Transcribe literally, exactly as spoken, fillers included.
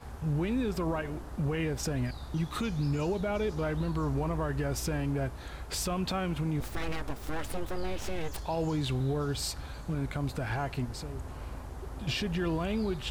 When is the right way of saying it? You could know about it, but I remember one of our guests saying that sometimes when you find out the first information, it's always worse when it comes to hacking. So should your language